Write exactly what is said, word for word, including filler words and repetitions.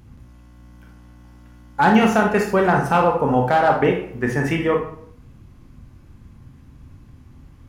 Años antes fue lanzado como cara B de sencillo.